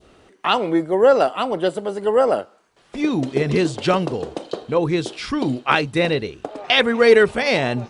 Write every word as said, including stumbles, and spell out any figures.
I want to be a gorilla. I want to dress up as a gorilla. Few in his jungle know his true identity. Every Raider fan